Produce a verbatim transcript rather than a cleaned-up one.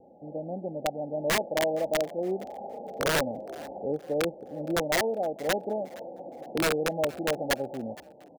Simplemente me está planteando otra obra para seguir. Pero bueno, esto es un día una obra, otro otro, y lo deberemos decir a los santafesinos.